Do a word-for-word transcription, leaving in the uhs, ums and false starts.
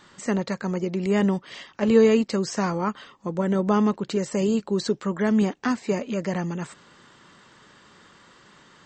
anataka majadiliano aliyoyaita usawa wa Bwana Obama kutia sahihi kuhusu programu ya afya ya gharama nafuu.